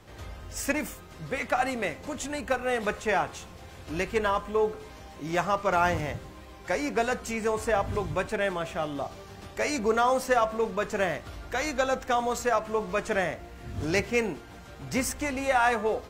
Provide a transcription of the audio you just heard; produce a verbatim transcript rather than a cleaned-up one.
सिर्फ बेकारी में कुछ नहीं कर रहे हैं बच्चे आज, लेकिन आप लोग यहां पर आए हैं, कई गलत चीजों से आप लोग बच रहे हैं माशाअल्लाह, कई गुनाहों से आप लोग बच रहे हैं, कई गलत कामों से आप लोग बच रहे हैं, लेकिन जिसके लिए आए हो